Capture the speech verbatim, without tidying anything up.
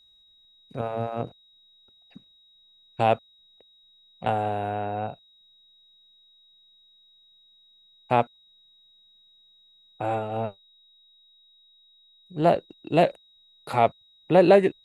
เอ่อครับอ่าครับอ่าและและครับและและ